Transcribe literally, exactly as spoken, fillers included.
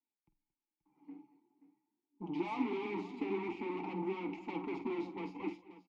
John May's television advert for Christmas was